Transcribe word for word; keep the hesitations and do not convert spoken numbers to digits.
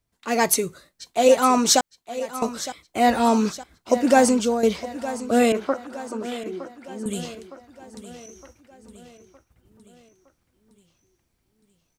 I got two. A um shot. A um and um. Hope you guys enjoyed. Wait, beauty.